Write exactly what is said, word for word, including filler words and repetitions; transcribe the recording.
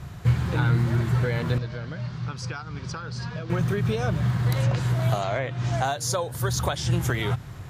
I'm Brandon, the drummer. I'm Scott, I'm the guitarist. And we're three P M All right. Uh, so, first question for you.